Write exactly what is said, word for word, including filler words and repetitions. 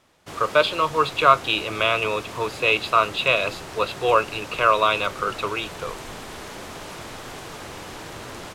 Professional horse jockey Emmanuel Jose Sanchez was born in Carolina, Puerto Rico.